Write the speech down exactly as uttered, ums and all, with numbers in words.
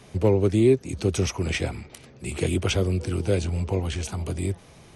Un poble petit i tots ens coneixem. I que hagi passat un tiroteig en un poble així tan petit